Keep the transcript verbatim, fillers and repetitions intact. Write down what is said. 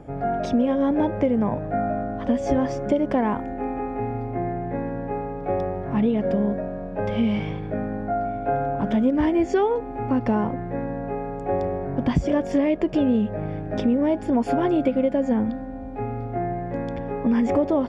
君が頑張ってるの私は知ってるからありがとうって当たり前でしょバカ。私が辛い時に君はいつもそばにいてくれたじゃん。同じことを